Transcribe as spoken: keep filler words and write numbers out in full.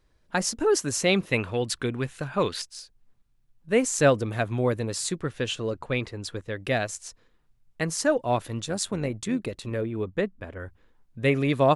I suppose the same thing holds good with the hosts. They seldom have more than a superficial acquaintance with their guests, and so often just when they do get to know you a bit better, they leave off